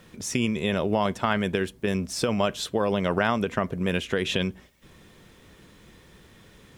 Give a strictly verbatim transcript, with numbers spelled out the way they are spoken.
seen in a long time, and there's been so much swirling around the Trump administration.